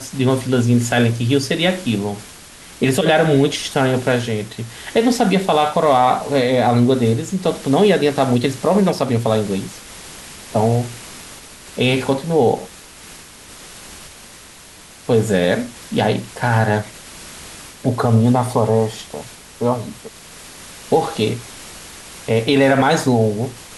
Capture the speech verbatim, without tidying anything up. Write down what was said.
de uma vilazinha de Silent Hill seria aquilo. Eles olharam muito estranho pra gente. Eles não sabiam falar coroar é, a língua deles, então tipo, não ia adiantar muito. Eles provavelmente não sabiam falar inglês. Então, ele continuou. Pois é. E aí, cara, o caminho na floresta foi horrível. Por quê? É, ele era mais longo.